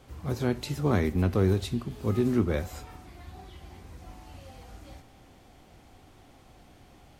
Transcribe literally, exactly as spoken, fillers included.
Oedd rhaid ti ddweud nad oeddet ti'n gwybod unrhyw beth?